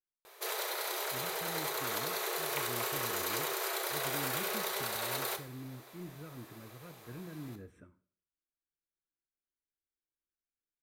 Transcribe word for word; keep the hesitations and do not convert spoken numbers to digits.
Evacuation adventure adren deg sebɛin termi imezzaɣ n tmazɣa ddren almi d ass-a.